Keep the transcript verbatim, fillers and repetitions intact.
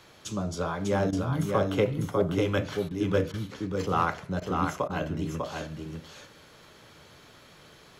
muss man sagen, ja, Lieferkettenprobleme, über die über klagt natürlich vor allen Dingen vor allen Dingen